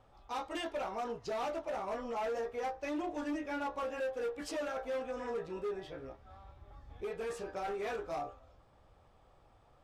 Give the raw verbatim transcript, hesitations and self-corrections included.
अपने भरावां नूं जात भरावां नूं नाल लैके आ, तैनूं कुछ नहीं कहना, पर जिहड़े तेरे पिछे लैके आउणगे उन्हां नूं जिंदे नहीं छड्डना। इदां ही सरकारी एहलकार